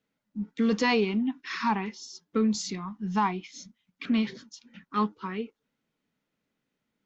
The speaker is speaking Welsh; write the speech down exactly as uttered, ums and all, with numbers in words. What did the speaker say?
Blodeuyn, Paris, Bownsio, Ddaeth, Cnicht, Alpau.